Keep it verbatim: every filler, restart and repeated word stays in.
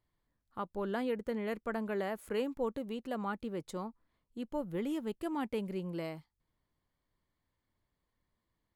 அப்போல்லாம் எடுத்த நிழற்படங்கள ஃப்ரேம் போட்டு வீட்ல மாட்டி வச்சோம். இப்போ வெளிய வைக்க மாட்டேங்கறீங்களே.